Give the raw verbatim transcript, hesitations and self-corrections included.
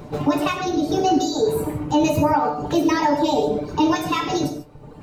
What's happening to human beings in this world is not okay. And what's happening